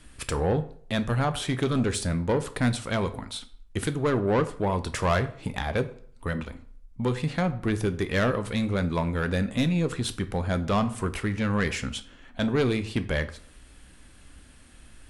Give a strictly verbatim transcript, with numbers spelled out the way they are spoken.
After all, and perhaps he could understand both kinds of eloquence. If it were worthwhile to try, he added, grimly. But he had breathed the air of England longer than any of his people had done for three generations, and really he begged.